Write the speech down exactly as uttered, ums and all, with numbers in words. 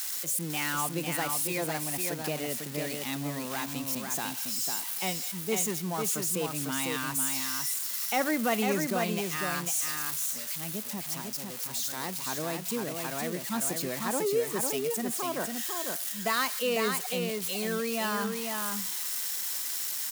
this now it's because now, I fear because that I'm going to forget it at the very end when we're wrapping things up. And this and is more this for, is saving, more for saving my ass. Everybody, Everybody is, going, is to going to ask, where can I get peptides? Are they prescribed? How do I do it? How do I reconstitute it? How do I use this thing? It's in a powder. That is an area